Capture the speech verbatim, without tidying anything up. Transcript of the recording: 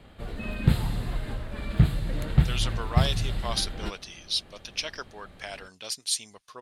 There's a variety of possibilities, but the checkerboard pattern doesn't seem appropriate.